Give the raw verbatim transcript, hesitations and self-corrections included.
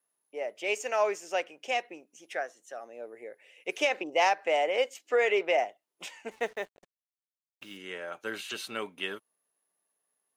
Yeah, Jason always is like, it can't be, he tries to tell me over here, it can't be that bad. It's pretty bad. Yeah, there's just no give.